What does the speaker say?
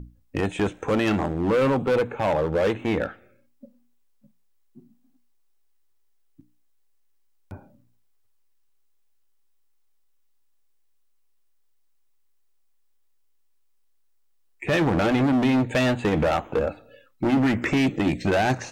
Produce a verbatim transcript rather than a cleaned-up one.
It's just putting in a little bit of color right here. Okay, we're not even being fancy about this. We repeat the exact